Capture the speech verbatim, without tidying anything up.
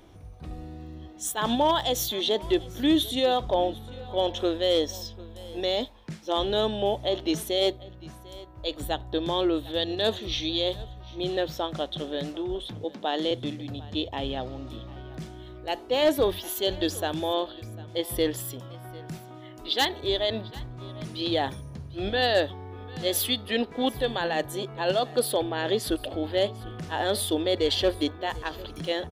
Sa mort est sujette de plusieurs controverses, mais en un mot, elle décède exactement le vingt-neuf juillet mille neuf cent quatre-vingt-douze au Palais de l'Unité à Yaoundé. La thèse officielle de sa mort est celle-ci. Jeanne-Irène Biya meurt des suites d'une courte maladie alors que son mari se trouvait à un sommet des chefs d'État africains